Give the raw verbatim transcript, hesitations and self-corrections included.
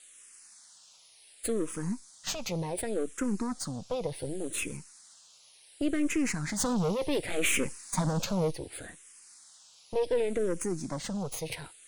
祖坟是指埋葬有众多祖辈的坟墓群，一般至少是从爷爷辈开始才能称为祖坟。每个人都有自己的生物磁场，